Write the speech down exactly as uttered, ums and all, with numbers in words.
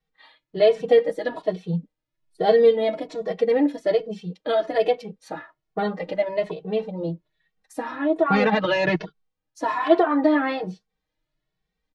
لقيت في ثلاث اسئله مختلفين. سؤال منه هي ما كانتش متاكده منه فسالتني فيه، انا قلت لها اجابتي صح وانا متاكده منها في مية في المية. صححته وهي عندها. راحت غيرتها. صححته عندها عادي.